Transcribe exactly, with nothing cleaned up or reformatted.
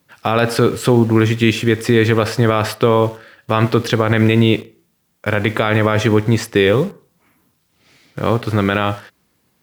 Ale co jsou důležitější věci, je, že vlastně vás to, vám to třeba nemění radikálně váš životní styl. Jo, to znamená,